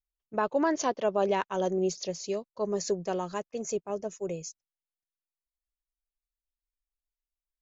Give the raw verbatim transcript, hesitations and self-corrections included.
Va començar a treballar a l'administració com a subdelegat principal de Forest.